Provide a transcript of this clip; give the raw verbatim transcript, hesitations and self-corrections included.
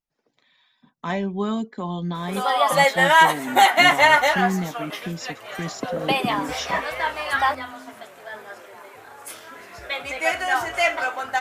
I'll work all night until dawn, and I'll clean every piece of crystal in the shop.